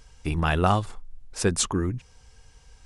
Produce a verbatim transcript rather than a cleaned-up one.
"My love," said Scrooge.